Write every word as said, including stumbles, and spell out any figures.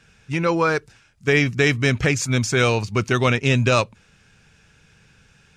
you know what? They've they've been pacing themselves, but they're going to end up